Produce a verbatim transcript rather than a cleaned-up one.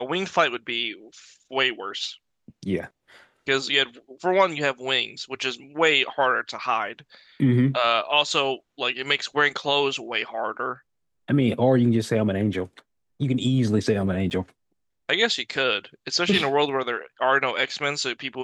A winged fight would be way worse. Yeah. Because you had, for one, you have wings, which is way harder to hide. Mm-hmm. Uh, also, like it makes wearing clothes way harder. I mean, or you can just say I'm an angel. You can easily say I'm an angel. I guess you could, especially in a world where there are no X-Men, so people